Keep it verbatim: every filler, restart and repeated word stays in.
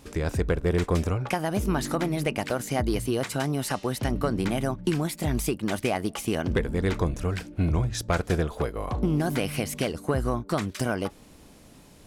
¿Te hace perder el control? Cada vez más jóvenes de catorce a dieciocho años apuestan con dinero y muestran signos de adicción. Perder el control no es parte del juego. No dejes que el juego controle.